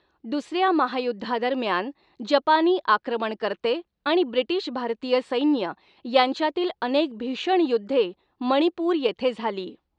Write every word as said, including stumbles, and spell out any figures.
दुसऱ्या महायुद्धादरम्यान जपानी आक्रमणकर्ते आणि ब्रिटिश भारतीय सैन्य यांच्यातील अनेक भीषण युद्धे मणिपूर येथे झाली.